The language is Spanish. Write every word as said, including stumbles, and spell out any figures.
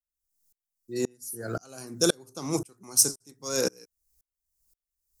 Sí, sí, a la, a la gente le gusta mucho como ese tipo de,